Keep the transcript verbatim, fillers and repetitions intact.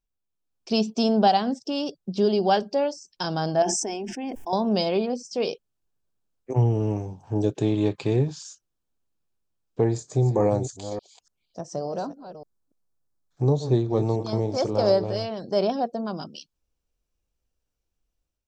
Christine Baranski, Julie Walters, Amanda Seyfried o Meryl Streep. Mm, yo te diría que es Christine Baranski. ¿Estás seguro? No sé, igual nunca me hizo Tienes la, que verte, la... deberías verte Mamma Mía.